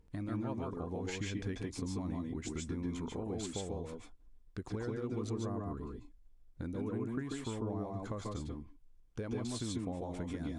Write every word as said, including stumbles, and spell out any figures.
And their mother, although she had taken some money, which the dunes were always full of, declared that it was a robbery, and though it increased for a while in custom, that must soon fall off again.